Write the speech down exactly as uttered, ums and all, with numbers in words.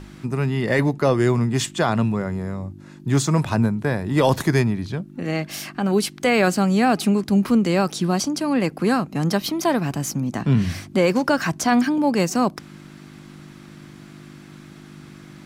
들은 이 애국가 외우는 게 쉽지 않은 모양이에요. 뉴스는 봤는데 이게 어떻게 된 일이죠? 네, 한 오십 대 여성이요. 중국 동포인데요. 기화 신청을 냈고요. 면접 심사를 받았습니다. 음. 네, 애국가 가창 항목에서